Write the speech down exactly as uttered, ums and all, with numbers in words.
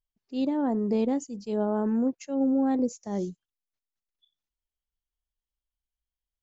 tira banderas y llevaba mucho humo al estadio.